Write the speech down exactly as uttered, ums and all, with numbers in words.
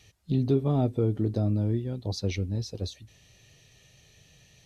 Il devint aveugle d'un œil dans sa jeunesse à la suite.